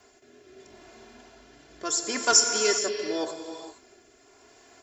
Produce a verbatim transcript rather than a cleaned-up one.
поспи поспи это плохо